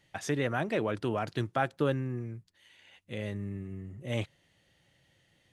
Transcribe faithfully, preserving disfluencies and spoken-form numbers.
la serie de manga igual tuvo harto impacto en, en, en